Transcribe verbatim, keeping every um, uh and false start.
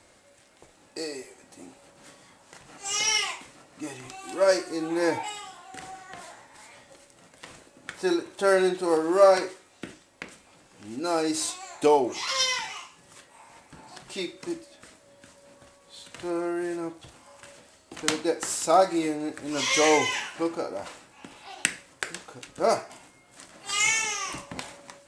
Everything. Get it right in there. Till it turns into a right nice dough. Keep it stirring up till it gets saggy in, in the dough. Look at that. Look at that.